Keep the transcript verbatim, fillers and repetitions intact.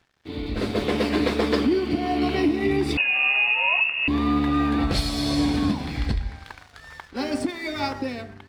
Let's hear you out there.